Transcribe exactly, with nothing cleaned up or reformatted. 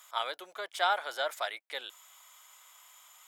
हांवें तुमकां चार हजार फारीक केल्ले.